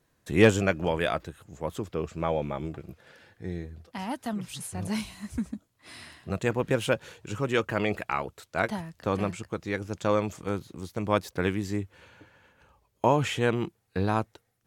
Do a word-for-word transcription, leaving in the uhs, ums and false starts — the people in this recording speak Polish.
jeży na głowie, a tych włosów to już mało mam. E, tam nie przesadzaj. No to ja po pierwsze, jeżeli chodzi o coming out, tak? tak to tak. na przykład jak zacząłem w, występować w telewizji osiem lat